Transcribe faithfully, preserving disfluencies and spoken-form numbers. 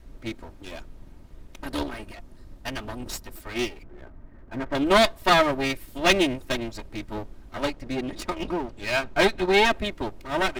people. Yeah. I don't like it. In amongst the fray. Yeah. And if I'm not far away flinging things at people, I like to be in the jungle. Yeah. Out the way of people. I like the